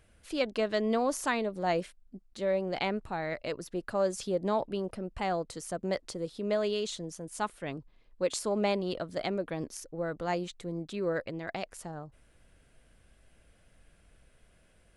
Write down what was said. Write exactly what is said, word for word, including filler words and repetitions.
If he had given no sign of life during the Empire, it was because he had not been compelled to submit to the humiliations and suffering which so many of the immigrants were obliged to endure in their exile.